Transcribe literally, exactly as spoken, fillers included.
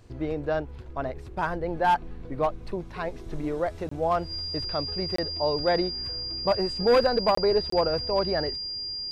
is being done on expanding that. We got two tanks to be erected. One is completed already, but it's more than the Barbados Water Authority and its